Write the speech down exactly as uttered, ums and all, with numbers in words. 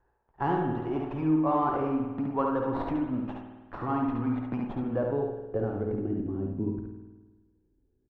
And if you are a B one level student trying to reach B two level, then I recommend my book.